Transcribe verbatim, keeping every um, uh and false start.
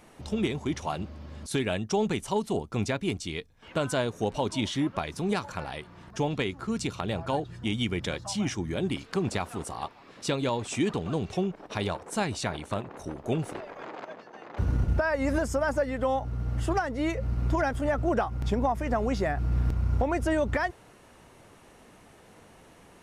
通联回传。虽然装备操作更加便捷，但在火炮技师柏宗亚看来，装备科技含量高，也意味着技术原理更加复杂。想要学懂弄通，还要再下一番苦功夫。在一次实弹射击中，输弹机突然出现故障，情况非常危险，我们只有赶。